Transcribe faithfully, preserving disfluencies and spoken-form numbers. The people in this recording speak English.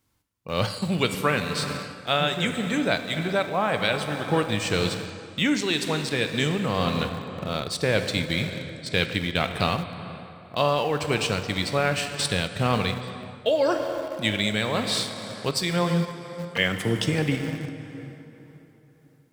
Uh, with friends. Uh, you can do that. You can do that live as we record these shows. Usually it's Wednesday at noon on uh, Stab T V, stab T V dot com, uh, or twitch.tv slash stabcomedy. Or you can email us. What's the email again? Bandful of candy.